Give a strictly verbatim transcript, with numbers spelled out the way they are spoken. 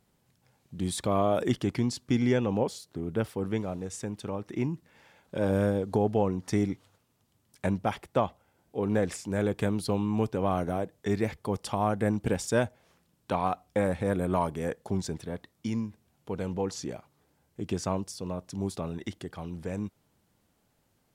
Du skal ikke kun spille gjennom oss, derfor vingene er sentralt inn. Uh, gå bollen til en back da, og Nelson eller hvem som måtte være der, rekke og ta den presset, da er hele laget konsentrert inn på den bollsiden. Ikke sant? Sånn at motstanderen ikke kan vende.